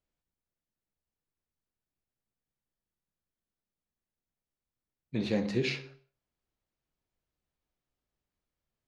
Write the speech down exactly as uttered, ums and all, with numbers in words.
Bin ich ein Tisch?